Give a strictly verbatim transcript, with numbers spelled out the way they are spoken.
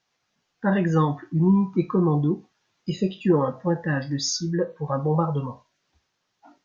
Par exemple une unité commando effectuant un pointage de cible pour un bombardement.